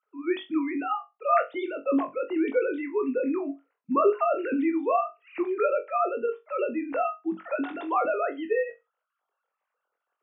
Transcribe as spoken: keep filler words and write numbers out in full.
ವಿಷ್ಣುವಿನ ಪ್ರಾಚೀನತಮ ಪ್ರತಿಮೆಗಳಲ್ಲಿ ಒಂದನ್ನು ಮಲ್ಹಾರ್ನಲ್ಲಿರುವ ಶುಂಗರ ಕಾಲದ ಸ್ಥಳದಿಂದ ಉತ್ಖನನ ಮಾಡಲಾಗಿದೆ.